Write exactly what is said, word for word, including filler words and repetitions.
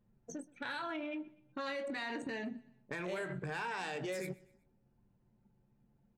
This is Callie. Hi, it's Madison. And we're back. Yes.